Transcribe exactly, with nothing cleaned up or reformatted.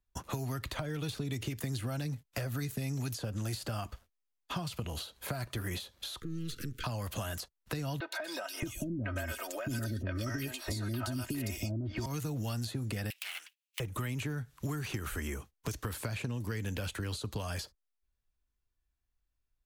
who work tirelessly to keep things running, everything would suddenly stop. Hospitals, factories, schools, and power plants, they all depend on you. No matter the weather, emergency, or time of day, you're the ones who get it. At Grainger, we're here for you with professional-grade industrial supplies.